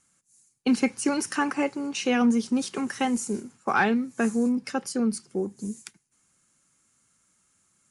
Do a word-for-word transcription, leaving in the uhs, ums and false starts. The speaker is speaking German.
Infektionskrankheiten scheren sich nicht um Grenzen, vor allem bei hohen Migrationsquoten.